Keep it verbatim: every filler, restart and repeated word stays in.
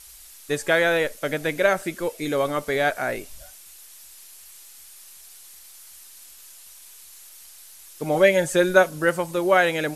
descarga de paquete gráfico y lo van a pegar ahí. Como ven en Zelda Breath of the Wild, en el